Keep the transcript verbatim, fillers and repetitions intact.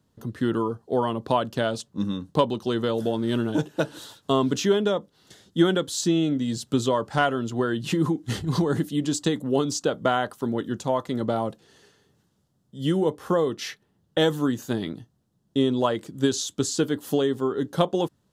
computer or on a podcast mm-hmm. publicly available on the internet. um, but you end up you end up seeing these bizarre patterns where you where if you just take one step back from what you're talking about, you approach everything in like this specific flavor, a couple of